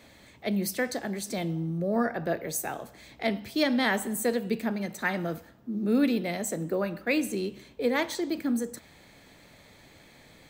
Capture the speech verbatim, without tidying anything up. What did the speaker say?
and you start to understand more about yourself. And P M S, instead of becoming a time of moodiness and going crazy, it actually becomes a time